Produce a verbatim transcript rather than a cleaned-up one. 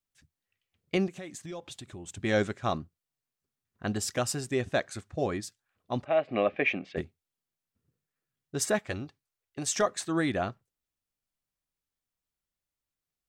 indicates the obstacles to be overcome, and discusses the effects of poise on personal efficiency. The second instructs the reader